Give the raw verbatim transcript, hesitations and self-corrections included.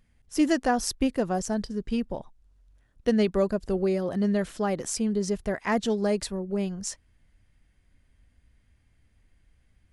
See that thou speak of us unto the people." Then they broke up the wheel, and in their flight it seemed as if their agile legs were wings.